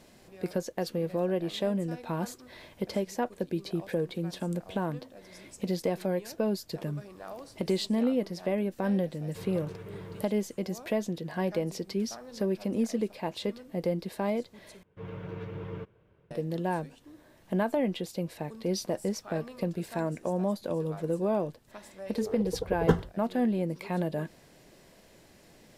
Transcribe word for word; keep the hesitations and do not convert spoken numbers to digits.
because, as we have already shown in the past, it takes up the Bt proteins from the plant. It is therefore exposed to them. Additionally, it is very abundant in the field. That is, it is present in high densities, so we can easily catch it, identify it in the lab. Another interesting fact is that this bug can be found almost all over the world. It has been described not only in Canada,